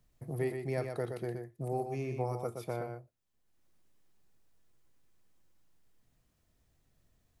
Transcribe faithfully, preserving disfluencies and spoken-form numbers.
वेक me up करके, वो भी बहुत अच्छा है।